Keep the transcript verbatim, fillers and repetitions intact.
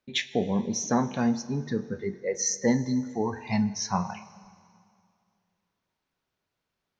Each form is sometimes interpreted as standing for hands high.